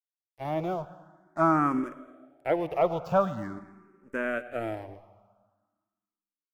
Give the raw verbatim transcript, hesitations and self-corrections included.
I know. Um, I will. I will tell you that um,